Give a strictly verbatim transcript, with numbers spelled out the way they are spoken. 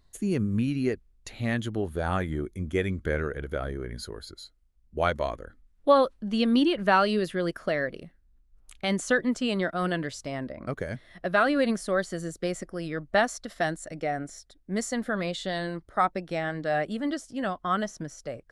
What's the immediate, tangible value in getting better at evaluating sources? Why bother? Well, the immediate value is really clarity and certainty in your own understanding. Okay. Evaluating sources is basically your best defense against misinformation, propaganda, even just, you know, honest mistakes.